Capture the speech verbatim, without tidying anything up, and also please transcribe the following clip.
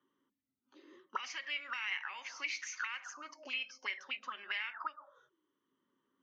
Außerdem war er Aufsichtsratsmitglied der Triton Werke.